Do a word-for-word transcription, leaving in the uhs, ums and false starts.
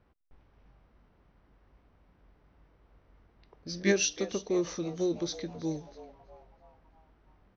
сбер что такое футбол баскетбол